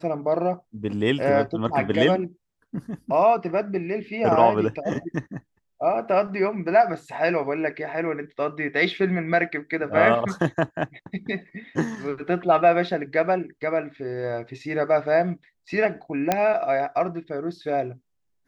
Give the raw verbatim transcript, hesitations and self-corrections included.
مثلا بره. بالليل آه، تبات في تطلع المركب بالليل؟ الجبل. اه تبات بالليل فيها الرعب عادي، ده. تقضي. اه تقضي يوم، لا بس حلوه، بقول لك ايه، حلوه ان انت تقضي تعيش فيلم المركب كده، فاهم. اه. بتطلع بقى يا باشا للجبل، جبل في في سيرة بقى، فاهم. سيرة كلها ارض الفيروز فعلا.